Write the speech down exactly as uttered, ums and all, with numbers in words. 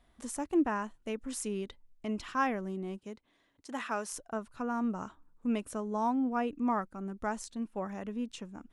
The second bath, they proceed, entirely naked, to the house of Kalamba, who makes a long white mark on the breast and forehead of each of them,